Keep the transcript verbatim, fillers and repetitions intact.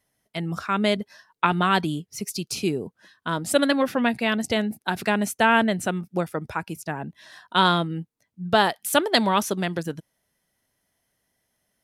and Muhammad Ahmadi, sixty-two. Um, some of them were from Afghanistan, Afghanistan, and some were from Pakistan. Um, but some of them were also members of the